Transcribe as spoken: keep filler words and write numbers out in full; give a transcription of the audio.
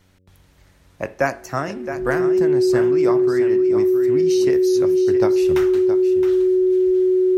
At that time, that Brampton Assembly operated with three shifts of production.